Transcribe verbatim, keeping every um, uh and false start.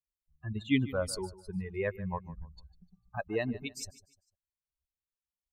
and is universal for nearly every modern content. At the end of each sentence,